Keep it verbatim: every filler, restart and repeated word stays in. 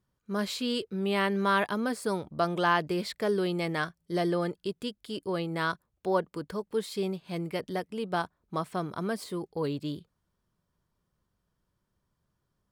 ꯃꯁꯤ ꯃ꯭ꯌꯥꯟꯃꯥꯔ ꯑꯃꯁꯨꯡ ꯕꯪꯒ꯭ꯂꯥꯗꯦꯁꯀ ꯂꯣꯏꯅꯅ ꯂꯂꯣꯟ ꯏꯇꯤꯛꯀꯤ ꯑꯣꯏꯅ ꯄꯣꯠ ꯄꯨꯊꯣꯛ ꯄꯨꯁꯤꯟ ꯍꯦꯟꯒꯠꯂꯛꯂꯤꯕ ꯃꯐꯝ ꯑꯃꯁꯨ ꯑꯣꯏꯔꯤ꯫